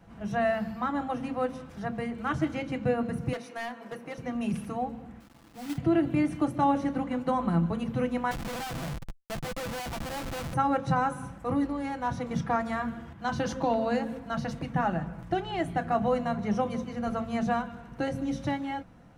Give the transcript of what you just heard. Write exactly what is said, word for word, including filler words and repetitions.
że mamy możliwość, żeby nasze dzieci były bezpieczne, w bezpiecznym miejscu. Dla niektórych Bielsko stało się drugim domem, bo niektórzy nie mają pieniędzy. Dlatego, że agresor cały czas rujnuje nasze mieszkania, nasze szkoły, nasze szpitale. To nie jest taka wojna, gdzie żołnierz idzie na żołnierza, to jest niszczenie